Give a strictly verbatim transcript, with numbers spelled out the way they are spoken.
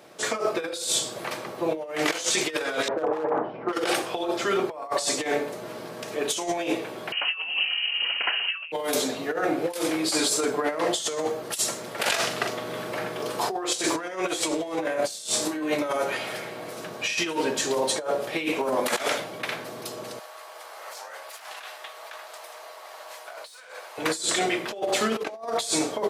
cut this the line just to get at it. Strip it, pull it through the box. Again, it's only lines in here, and one of these is the ground. So, of course, the ground is the one that's really not shielded too well. It's got paper on that. And this is going to be pulled through the box and hooked